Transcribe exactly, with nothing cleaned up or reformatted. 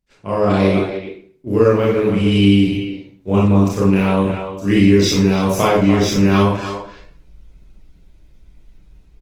all right, where am I going to be one month from now, three years from now, five years from now?